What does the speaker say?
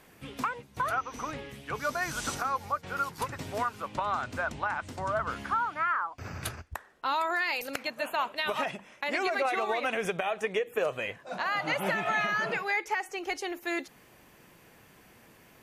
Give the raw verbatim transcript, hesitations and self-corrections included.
Have a clean. You'll be amazed at just how much it'll put. It forms a bond that lasts forever. Call now. All right, let me get this off. Now, I think you look like a woman who's about to get filthy. Uh, this time around, we're testing kitchen food.